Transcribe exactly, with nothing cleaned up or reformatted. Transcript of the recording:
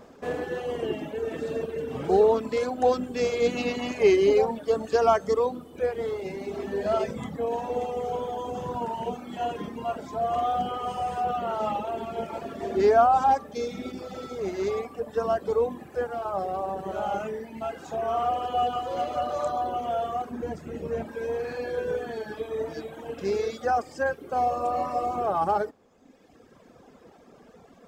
Bonde bonde ujam salagrum pere ayo yari marsa ya ki ujam salagrum pera yari marsa desde ki ya seta